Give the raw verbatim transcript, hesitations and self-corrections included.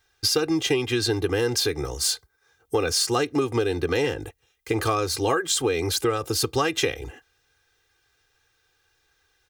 Sudden changes in demand signals. When a slight movement in demand can cause large swings throughout the supply chain.